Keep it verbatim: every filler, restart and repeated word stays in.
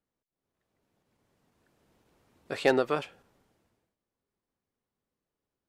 A cheannaimh air?